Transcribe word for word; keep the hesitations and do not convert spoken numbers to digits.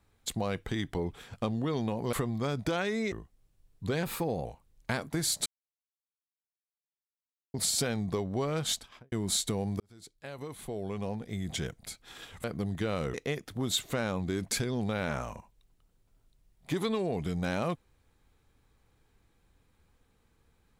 my people, and will not let from their day. Therefore, at this time, I will send the worst hailstorm that has ever fallen on Egypt. Let them go. It was founded till now. Give an order now.